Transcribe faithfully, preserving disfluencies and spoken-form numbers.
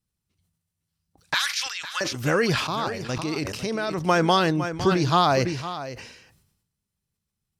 actually went very high. Very like high. It, it came like out it, of my mind, my pretty, mind high. pretty high.